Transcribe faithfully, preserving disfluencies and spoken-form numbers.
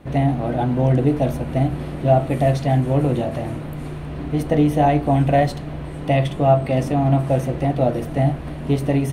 हैं और अनबोल्ड भी कर सकते हैं, जो आपके टेक्स्ट अनबोल्ड हो जाता है। इस तरीके से हाई कॉन्ट्रास्ट टेक्स्ट को आप कैसे ऑन ऑफ कर सकते हैं, तो देखते हैं कि इस तरीके से